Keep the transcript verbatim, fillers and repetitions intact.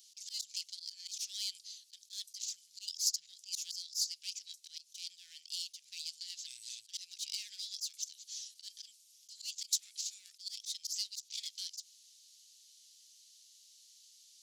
thousand people, and they try and, and add different weights to what these results, so they break them up by gender and age and where you live and, mm-hmm. and how much you earn and all that sort of stuff. And, and the way things work for elections is they always pin it back to